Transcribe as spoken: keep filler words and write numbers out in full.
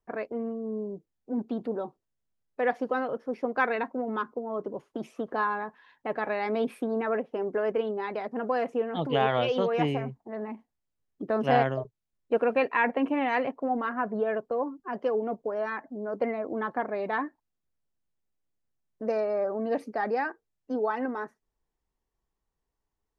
un, un título. Pero así cuando son carreras como más como tipo física, la carrera de medicina, por ejemplo, veterinaria, eso no puede decir uno No, claro, estudié y eso voy a hacer, sí, ¿entendés? Entonces, claro. yo creo que el arte en general es como más abierto a que uno pueda no tener una carrera de universitaria igual nomás.